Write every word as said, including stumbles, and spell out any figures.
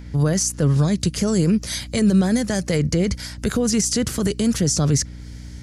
West the right to kill him in the manner that they did because he stood for the interest of his